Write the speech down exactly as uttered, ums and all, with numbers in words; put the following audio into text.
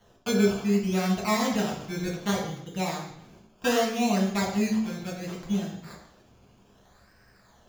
It was Susie and I dancers that frightened the gas, throwing noise by instance of his appearance.